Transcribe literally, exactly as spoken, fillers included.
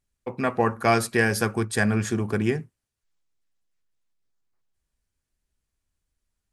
अपना पॉडकास्ट या ऐसा कुछ चैनल शुरू करिए।